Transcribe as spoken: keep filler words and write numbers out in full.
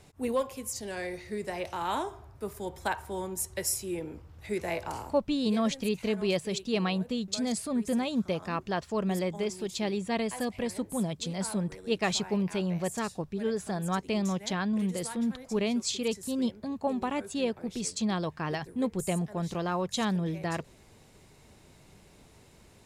We want kids to know who they are before platforms assume who they are. Copiii noștri trebuie să știe mai întâi cine sunt înainte ca platformele de socializare să presupună cine sunt. E ca și cum ți-ai învăța copilul să înoate în ocean unde sunt curenți și rechini în comparație cu piscina locală. Nu putem controla oceanul, dar